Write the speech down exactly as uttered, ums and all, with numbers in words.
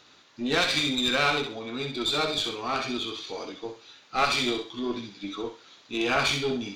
Gli acidi minerali comunemente usati sono acido solforico, acido cloridrico e acido nitrico.